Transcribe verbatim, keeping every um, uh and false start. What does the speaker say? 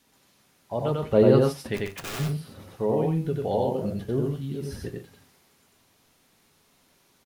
Other players take turns throwing the ball until he is hit.